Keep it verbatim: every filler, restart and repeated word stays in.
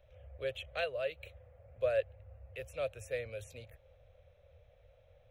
which I like, but it's not the same as sneak